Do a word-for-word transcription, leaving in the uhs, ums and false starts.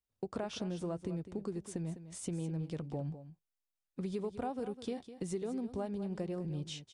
украшенный золотыми пуговицами с семейным гербом. В его правой руке зеленым пламенем горел меч,